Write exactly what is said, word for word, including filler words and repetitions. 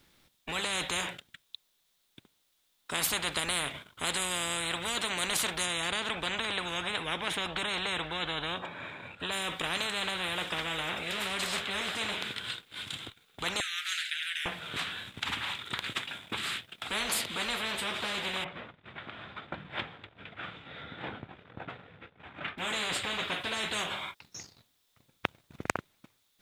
ಮಳೆ ಐತೆ ಕಾಣಿಸ್ತೈತೆ ತಾನೇ, ಅದು ಇರ್ಬೋದು ಮನುಷ್ಯರದ್ದು. ಯಾರಾದರೂ ಬಂದು ಇಲ್ಲಿ ಹೋಗಿ ವಾಪಸ್ ಹೋಗ್ದಿರೋ ಇಲ್ಲೇ ಇರ್ಬೋದು, ಅದು ಇಲ್ಲ ಪ್ರಾಣಿದು ಏನಾದರೂ ಹೇಳೋಕ್ಕಾಗಲ್ಲ. ಏನೋ ನೋಡಿಬಿಟ್ಟು ಹೇಳ್ತೀನಿ, ಬನ್ನಿ ಫ್ರೆಂಡ್ಸ್, ಬನ್ನಿ ಫ್ರೆಂಡ್ಸ್, ಹೋಗ್ತಾ ಇದ್ದೀನಿ. ನೋಡಿ ಎಷ್ಟೊಂದು ಕತ್ತಲಾಯಿತು.